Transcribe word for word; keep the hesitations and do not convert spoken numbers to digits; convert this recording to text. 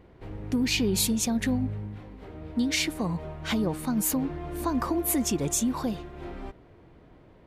都市喧嚣中，您是否还有放松、放空自己的机会？